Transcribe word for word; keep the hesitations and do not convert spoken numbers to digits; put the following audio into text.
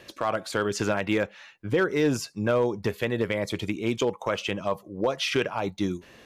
product, services, an idea, there is no definitive answer to the age-old question of what should I do?